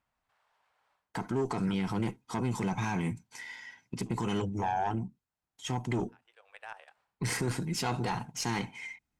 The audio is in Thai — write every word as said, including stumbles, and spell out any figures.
กับลูกกับเมียเขาเนี่ยเขาเป็นคนละภาพเลยมันจะเป็นคนอารมณ์ร้อนชอบดุ หาที่ลงไม่ได้อะ ชอบด่าใช่